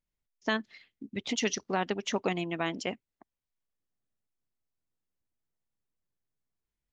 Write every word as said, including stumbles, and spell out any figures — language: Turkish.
yüzden bütün çocuklarda bu çok önemli bence.